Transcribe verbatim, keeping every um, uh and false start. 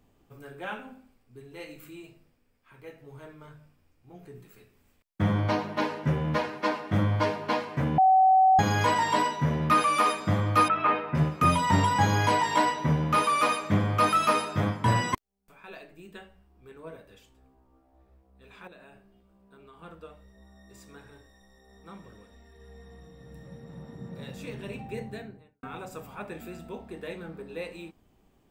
بنرجع له بنلاقي فيه حاجات مهمة ممكن تفيد. في حلقة جديدة من ورق دشت. الحلقة النهاردة اسمها نمبر وان. شيء غريب جدا على صفحات الفيسبوك دايما بنلاقي